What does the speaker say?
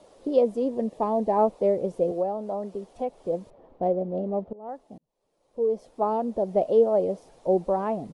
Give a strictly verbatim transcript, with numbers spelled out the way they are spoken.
He has even found out there is a well-known detective by the name of Larkin, who is fond of the alias O'Brien.